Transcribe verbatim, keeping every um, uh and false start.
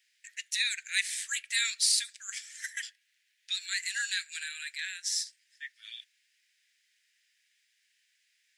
Dude, I freaked out super hard, but my internet went out, I guess.